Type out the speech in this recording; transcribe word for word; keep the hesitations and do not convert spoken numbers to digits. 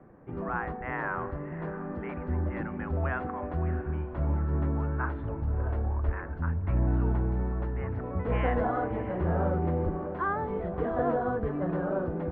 Right now, ladies and gentlemen, welcome with me, Olasunmo and Adeto. Let's get it. Yes, I love, yes, I love you. Yes, I love, yes, I love you.